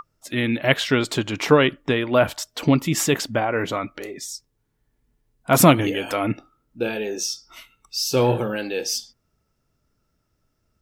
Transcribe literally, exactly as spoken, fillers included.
in extras to Detroit, they left twenty-six batters on base. That's not going to yeah, get done. That is so horrendous.